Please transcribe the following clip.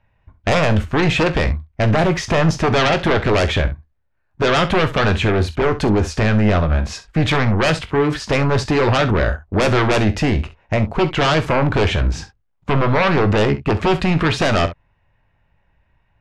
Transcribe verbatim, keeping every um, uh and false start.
and free shipping, and that extends to their outdoor collection. Their outdoor furniture is built to withstand the elements, featuring rust-proof stainless steel hardware, weather-ready teak, and quick-dry foam cushions. For Memorial Day, get fifteen percent off